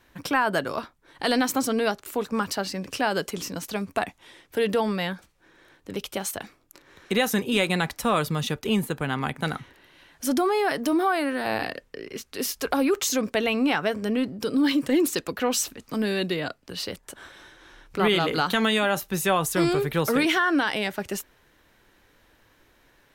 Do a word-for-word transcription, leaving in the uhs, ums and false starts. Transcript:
kläder då. Eller nästan som nu att folk matchar sina kläder till sina strumpor. För de är det viktigaste. Är det alltså en egen aktör som har köpt in sig på den här marknaden? Så de, är ju, de har, ju, st- har gjort strumpor länge. Jag vet inte, nu, de har hittat in sig på CrossFit och nu är det the shit. Bla, really? bla, bla. Kan man göra specialstrumpor mm. för CrossFit? Rihanna är faktiskt